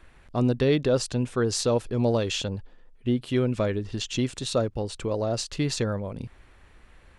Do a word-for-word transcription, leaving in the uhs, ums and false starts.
On the day destined for his self-immolation, Rikyū invited his chief disciples to a last tea ceremony.